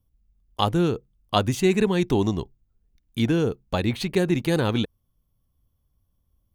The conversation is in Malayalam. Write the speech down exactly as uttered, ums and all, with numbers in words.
അത് അതിശയകരമായി തോന്നുന്നു. ഇത് പരീക്ഷിക്കാതിരിക്കാനാവില്ല.